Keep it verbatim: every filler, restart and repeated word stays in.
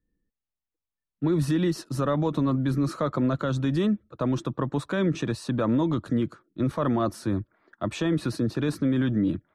Мы взялись за работу над бизнес-хаком на каждый день, потому что пропускаем через себя много книг, информации, общаемся с интересными людьми